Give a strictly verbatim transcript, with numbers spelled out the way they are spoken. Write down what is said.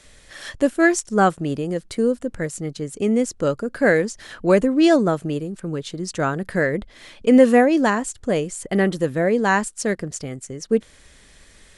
The first love meeting of two of the personages in this book occurs where the real love meeting from which it is drawn occurred, in the very last place and under the very last circumstances which